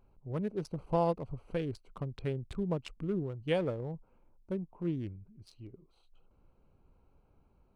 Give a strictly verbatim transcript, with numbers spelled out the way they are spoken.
When it is the fault of a face to contain too much blue and yellow, then green is used.